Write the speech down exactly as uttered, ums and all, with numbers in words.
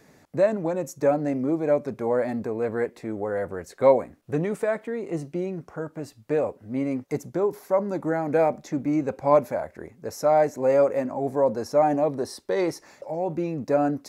Then when it's done, they move it out the door and deliver it to wherever it's going. The new factory is being purpose-built, meaning it's built from the ground up to be the pod factory. The size, layout, and overall design of the space all being done